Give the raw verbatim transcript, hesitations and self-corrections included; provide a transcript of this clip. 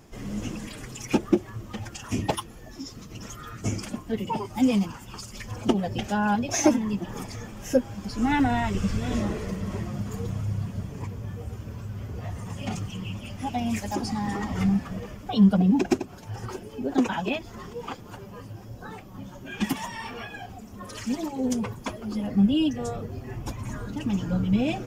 Aduh, nanti nanti. Bulat ikaw, dito ka naman dito. Dito si mama, dito si mama. Okay, patapos na, ano, kain kami mo. Gutom ka agad. Oo, sarap maligo. Sarap maligo, bebe.